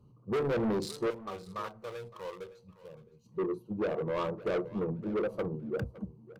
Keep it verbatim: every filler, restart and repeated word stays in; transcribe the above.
Venne ammesso al Magdalen College di Cambridge, dove studiarono anche altri membri della famiglia.